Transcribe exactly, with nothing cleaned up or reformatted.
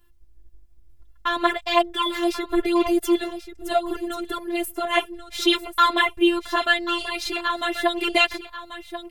আমার এক গাল হাসি ফুটে উঠেছিল যখন নতুন রেস্তোরাঁয় শেফ আমার প্রিয় খাবার নিয়ে এসে আমার সঙ্গে দেখা